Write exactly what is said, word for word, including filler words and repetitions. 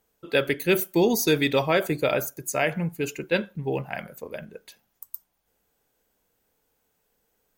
Der Begriff Bursche wieder häufiger als Bezeichnung für Studentenwohnheime verwendet.